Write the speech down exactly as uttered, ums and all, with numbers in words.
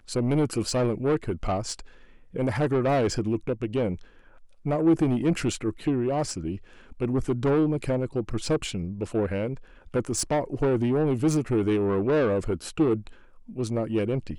Some minutes of silent work had passed, and the haggard eyes had looked up again, not with any interest or curiosity, but with a dull mechanical perception beforehand that the spot where the only visitor they were aware of had stood was not yet empty.